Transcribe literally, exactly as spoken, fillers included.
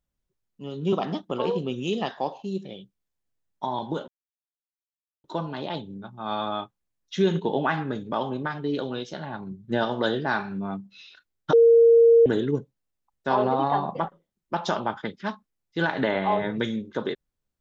Như bạn nhắc vừa nãy thì mình nghĩ là có khi phải ờ, mượn con máy ảnh ờ, chuyên của ông anh mình, và ông ấy mang đi, ông ấy sẽ làm, nhờ ông ấy làm ờ, ông đấy luôn, cho Ờ thế thì càng nó tiện. bắt bắt chọn vào khoảnh khắc, chứ lại để Ờ mình cầm điện